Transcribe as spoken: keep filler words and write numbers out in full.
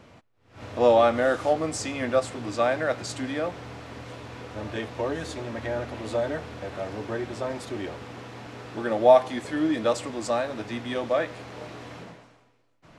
Hello, I'm Eric Holman, Senior Industrial Designer at the studio. I'm Dave Poria, Senior Mechanical Designer at the Road Ready Design Studio. We're going to walk you through the industrial design of the D B O bike.